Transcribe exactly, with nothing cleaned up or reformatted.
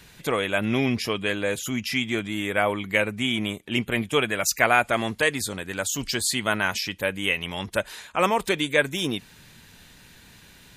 E l'annuncio del suicidio di Raul Gardini, l'imprenditore della scalata Mount Edison e della successiva nascita di Enimont. Alla morte di Gardini,